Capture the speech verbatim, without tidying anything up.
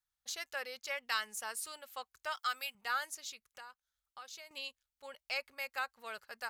अशे तरेचे डान्सासून फक्त आमी डान्स शिकता अशें न्ही पूण एकामेकाक वळखता.